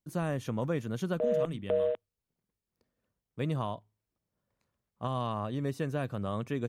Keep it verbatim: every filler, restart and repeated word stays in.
在什么位置呢？是在工厂里边吗？喂，你好。啊，因为现在可能这个